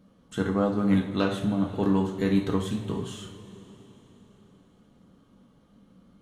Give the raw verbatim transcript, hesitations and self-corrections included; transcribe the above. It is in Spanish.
observado en el plasma o los eritrocitos.